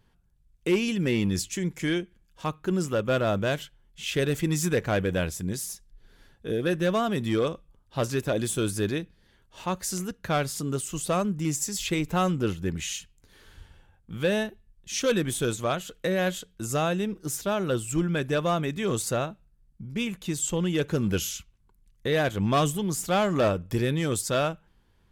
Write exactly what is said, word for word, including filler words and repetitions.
Eğilmeyiniz çünkü hakkınızla beraber şerefinizi de kaybedersiniz. E, ve devam ediyor Hazreti Ali sözleri. Haksızlık karşısında susan dilsiz şeytandır demiş. Ve şöyle bir söz var. Eğer zalim ısrarla zulme devam ediyorsa bil ki sonu yakındır. Eğer mazlum ısrarla direniyorsa